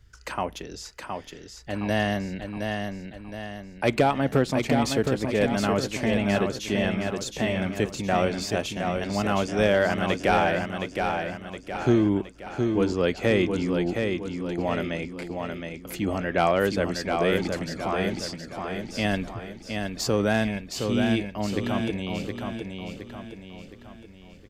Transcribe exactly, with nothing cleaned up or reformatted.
couches, couches, and couches, then, and then, and then, I got my personal training certificate, and then I was training at a gym, and I was paying them fifteen dollars a session. And when I was there, I met a guy, I met a guy, who, who was like, hey, do you, hey, do you want to make, want to make a few hundred dollars every single day in between clients, and, and so then, so he owned the company, owned the company, the company.